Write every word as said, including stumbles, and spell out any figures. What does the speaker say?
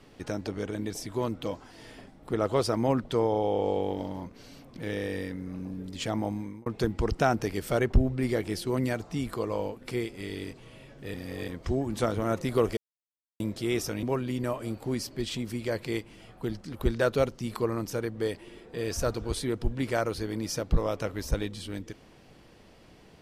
E tanto per rendersi conto, quella cosa molto, eh, diciamo, molto importante che fa Repubblica, che su ogni articolo che, eh, eh, pu, insomma, su un articolo che è in chiesa, un bollino in cui specifica che quel, quel dato articolo non sarebbe eh, stato possibile pubblicarlo se venisse approvata questa legge sull'intelligenza.